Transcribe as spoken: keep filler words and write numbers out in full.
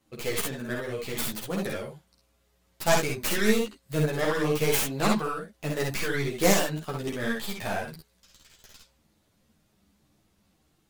location in the memory locations window, typing period, then the memory location number, and then period again on the numeric keypad.